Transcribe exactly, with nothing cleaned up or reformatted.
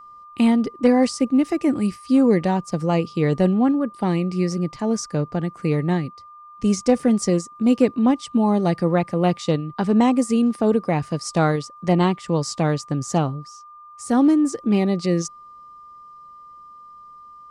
And there are significantly fewer dots of light here than one would find using a telescope on a clear night. These differences make it much more like a recollection of a magazine photograph of stars than actual stars themselves. Selmans manages